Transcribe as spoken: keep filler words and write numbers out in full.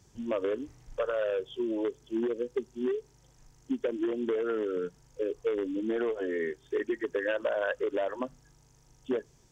Mabel para su estudio respectivo y también ver eh, el número de serie que tenga la, el arma, que